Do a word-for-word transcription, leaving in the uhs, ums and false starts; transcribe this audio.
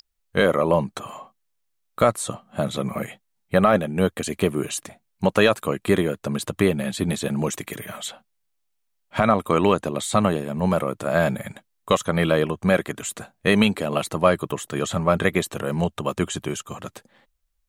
Eera Lontoo. Katso, hän sanoi, ja nainen nyökkäsi kevyesti, mutta jatkoi kirjoittamista pieneen siniseen muistikirjaansa. Hän alkoi luetella sanoja ja numeroita ääneen, koska niillä ei ollut merkitystä, ei minkäänlaista vaikutusta, jos hän vain rekisteröi muuttuvat yksityiskohdat,